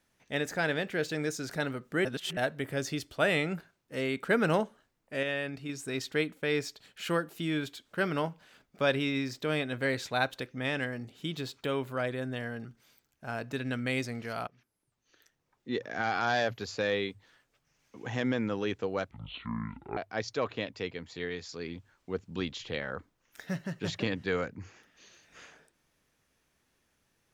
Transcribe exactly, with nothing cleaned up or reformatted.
And it's kind of interesting. This is kind of a bridge of the chat because he's playing a criminal, and he's a straight-faced, short-fused criminal, but he's doing it in a very slapstick manner, and he just dove right in there and uh, did an amazing job. Yeah, I have to say, him in the Lethal Weapon, I, I still can't take him seriously with bleached hair. Just can't do it.